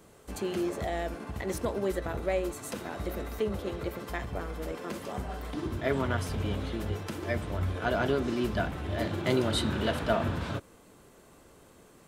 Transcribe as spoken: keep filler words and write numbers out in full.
Um, and it's not always about race, it's about different thinking, different backgrounds where they come from. Everyone has to be included, everyone. I, I don't believe that anyone should be left out.